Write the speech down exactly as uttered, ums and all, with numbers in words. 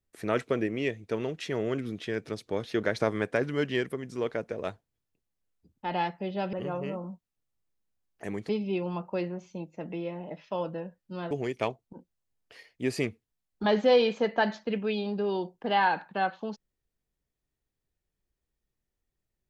final de pandemia, então não tinha ônibus, não tinha transporte, e eu gastava metade do meu dinheiro pra me deslocar até lá. Caraca, já vi legal, Uhum. não. É muito Vivi uma coisa assim, sabia? É foda, não é? ruim e tal. E assim, Mas e aí, você tá distribuindo pra, pra funcionar